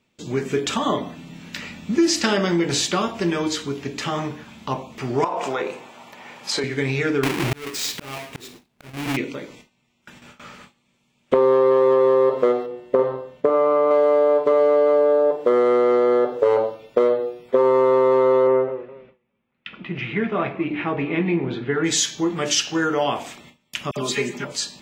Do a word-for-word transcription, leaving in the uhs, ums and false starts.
with the tongue. This time I'm going to stop the notes with the tongue abruptly. So you're going to hear the notes stop immediately. Did you hear the, like the, how the ending was very squ- much squared off of those eighth notes?